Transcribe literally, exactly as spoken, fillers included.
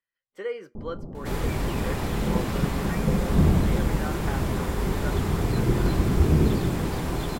Today's Bloodsport may or may not have